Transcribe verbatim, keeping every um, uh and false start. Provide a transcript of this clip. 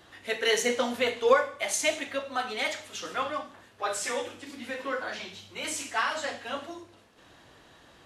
representa um vetor, é sempre campo magnético, professor? Não, não. Pode ser outro tipo de vetor, tá, gente? Nesse caso é campo